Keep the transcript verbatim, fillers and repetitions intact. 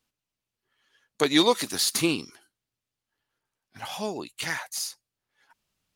But you look at this team, and holy cats.